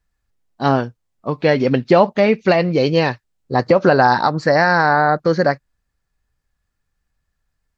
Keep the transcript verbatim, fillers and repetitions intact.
Ờ, ok, vậy mình chốt cái plan vậy nha. Là chốt là là ông sẽ à, tôi sẽ đặt